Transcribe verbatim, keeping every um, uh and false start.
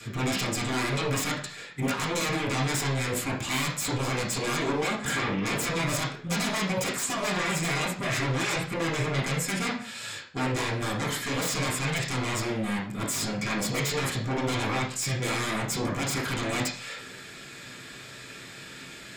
Die Bundesstaatssicherung ändern, das sagt in der Anordnung damals an Herrn Verpart zu der Nationaluhr. Jetzt hat er gesagt, bitte mal den Text aber weise auf, mal schon mal, ich bin mir nicht immer ganz sicher. Und dann wirklich viel Rest, da fand ich dann mal so ein, als so ein kleines Mädchen auf die Bühne, der war sieben Jahre zum Geburtssekretariat.